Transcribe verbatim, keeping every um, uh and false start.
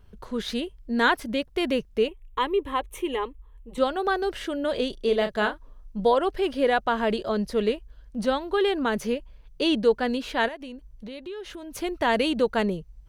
খুশি, নাচ দেখতে দেখতে আমি ভাবছিলাম জনমানবশূন্য এই এলাকা, বরফে ঘেরা পাহাড়ি অঞ্চলে, জঙ্গলের মাঝে এই দোকানি সারাদিন রেডিও শুনছেন তার এই দোকানে।